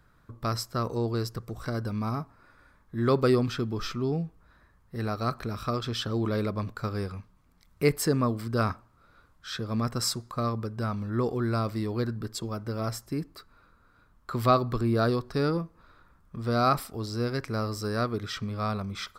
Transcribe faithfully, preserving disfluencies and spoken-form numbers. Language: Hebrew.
פסטה, אורז, תפוחי אדמה, לא ביום שבושלו, אלא רק לאחר ששהו לילה במקרר. עצם העובדה שרמת הסוכר בדם לא עולה ויורדת בצורה דרסטית, כבר בריאה יותר, ואף עוזרת להרזיה ולשמירה על המשקל.